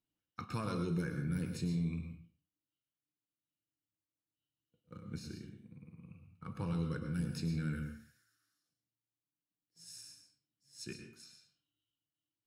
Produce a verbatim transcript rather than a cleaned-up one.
I probably go back to nineteen. Uh, let's see. I probably go back to nineteen ninety-six.